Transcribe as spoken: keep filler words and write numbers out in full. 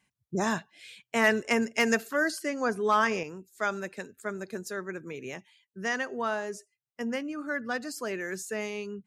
Yeah. And, and, and the first thing was lying from the, con- from the conservative media. Then it was, and then you heard legislators saying,